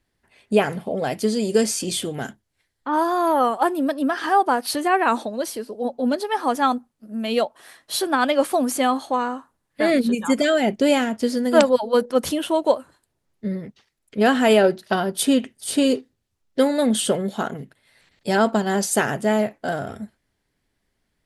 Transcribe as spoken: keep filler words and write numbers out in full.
染红了，就是一个习俗嘛。哦啊，你们你们还要把指甲染红的习俗？我我们这边好像没有，是拿那个凤仙花染嗯，指甲。你知道哎？对呀，就是那个。对，我我我听说过。嗯，然后还有呃，去去弄弄雄黄，然后把它撒在呃